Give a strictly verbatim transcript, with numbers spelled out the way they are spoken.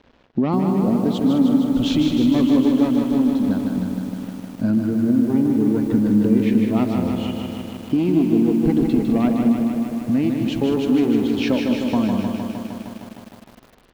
Raoul at this moment perceived the muzzle of a gun pointed at him, and remembering the recommendation of Athos, he, with the rapidity of lightning, made his horse rear as the shot was fired.